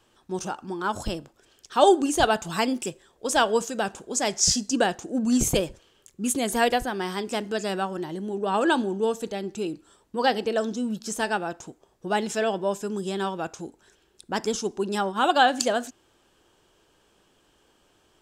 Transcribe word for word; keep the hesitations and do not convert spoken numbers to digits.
motho monga kgwebo ha o buisa batho hantle o sa gofe batho o sa cheat batho o buise business ha o tla tsamaya hantle ampe batla ba gona le molo ha ona molo o feta ntweng mo ka ketela o ntse o itshisa ka batho hobane fela go ba o fe moriana go batho ba tle shopong ya ho ha ba ka ba fitla ba